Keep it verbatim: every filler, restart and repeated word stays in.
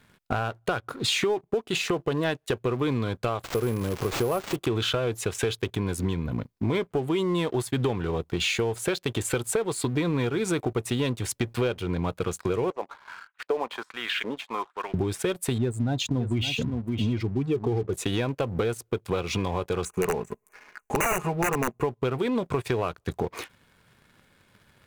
А, так, що поки що поняття первинної та вторинної профілактики лишаються все ж таки незмінними. Ми повинні усвідомлювати, що все ж таки серцево-судинний ризик у пацієнтів з підтвердженим атеросклерозом, в тому числі ішемічною хворобою серця, є значно вищим, ніж у будь-якого пацієнта без підтвердженого атеросклерозу. Коли ми говоримо про первинну профілактику,